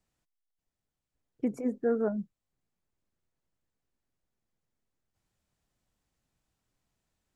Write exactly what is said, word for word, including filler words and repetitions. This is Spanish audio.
Qué chistoso.